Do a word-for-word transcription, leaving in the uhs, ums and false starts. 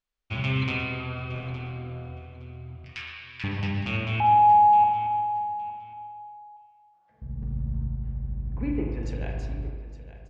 Greetings, Internet.